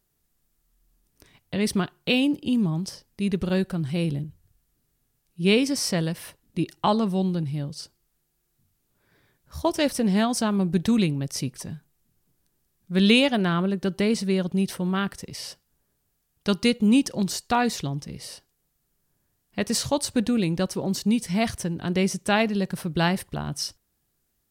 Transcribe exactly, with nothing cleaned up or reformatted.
Er is maar één iemand die de breuk kan helen. Jezus zelf, die alle wonden heelt. God heeft een heilzame bedoeling met ziekte. We leren namelijk dat deze wereld niet volmaakt is. Dat dit niet ons thuisland is. Het is Gods bedoeling dat we ons niet hechten aan deze tijdelijke verblijfplaats,